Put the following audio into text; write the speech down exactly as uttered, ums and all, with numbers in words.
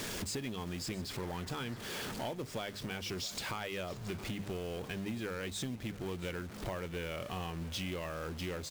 sitting on these things for a long time, all the Flag Smashers tie up the people, and these are, I assume, people that are part of the um, G R, G R